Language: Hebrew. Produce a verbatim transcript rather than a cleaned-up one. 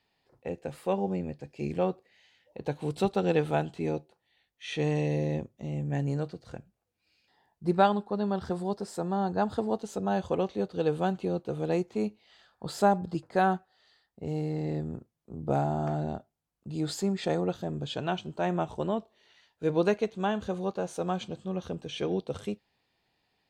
את הפורומים, את הקהילות, את הקבוצות הרלוונטיות שמעניינות אתכם. דיברנו קודם על חברות השמה, גם חברות השמה יכולות להיות רלוונטיות, אבל הייתי עושה בדיקה בגיוסים שהיו לכם בשנה, שנתיים האחרונות, ובודקת מהם חברות ההשמה שנתנו לכם את השירות הכי